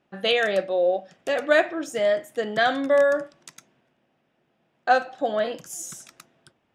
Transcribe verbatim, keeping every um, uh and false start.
variable that represents the number of points